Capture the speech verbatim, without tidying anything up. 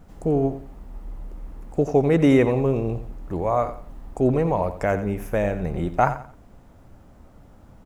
กูกูคงไม่ดีมั้งมึงหรือว่ากูไม่เหมาะกับการมีแฟนอย่างนี้ปะ